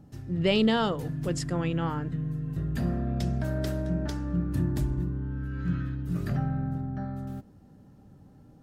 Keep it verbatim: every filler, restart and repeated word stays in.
They know what's going on.